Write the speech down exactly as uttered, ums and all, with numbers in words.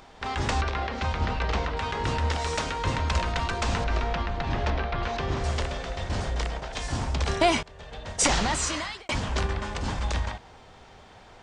え、邪魔しないで。